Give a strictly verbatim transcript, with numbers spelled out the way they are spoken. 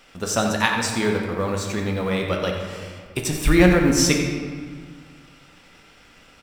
the sun's atmosphere, the corona streaming away, but like it's a three hundred sixty